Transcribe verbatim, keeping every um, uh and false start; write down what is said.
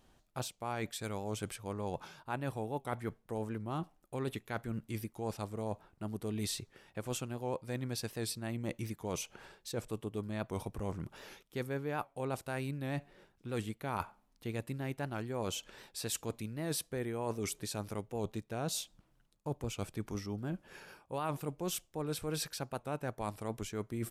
ας πάει, ξέρω εγώ, σε ψυχολόγο. Αν έχω εγώ κάποιο πρόβλημα, όλο και κάποιον ειδικό θα βρω να μου το λύσει, εφόσον εγώ δεν είμαι σε θέση να είμαι ειδικός σε αυτό το τομέα που έχω πρόβλημα. Και βέβαια όλα αυτά είναι λογικά, και γιατί να ήταν αλλιώς? Σε σκοτεινές περιόδους της ανθρωπότητας, όπως αυτή που ζούμε, ο άνθρωπος πολλές φορές εξαπατάται από ανθρώπους οι οποίοι